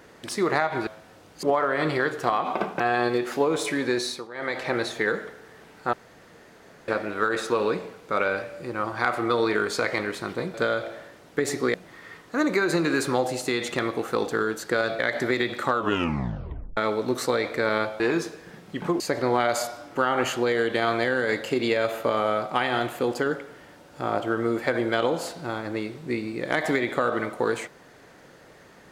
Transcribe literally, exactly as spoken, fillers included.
You can see what happens. Water in here at the top, and it flows through this ceramic hemisphere. Um, it happens very slowly, about a you know half a milliliter a second or something. Uh, basically, and then it goes into this multi-stage chemical filter. It's got activated carbon. Uh, what looks like uh, is you put the second to last brownish layer down there, a K D F uh, ion filter uh, to remove heavy metals, uh, and the the activated carbon, of course.